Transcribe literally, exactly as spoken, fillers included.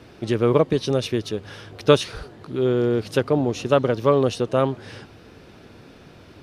gdzie w Europie czy na świecie ktoś chce komuś zabrać wolność, to tam